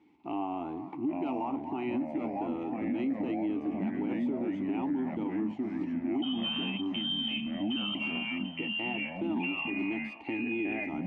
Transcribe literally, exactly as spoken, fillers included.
Uh, we've got a lot of plans, but the, the main thing is that, that web server's now moved over to add films for the next ten years.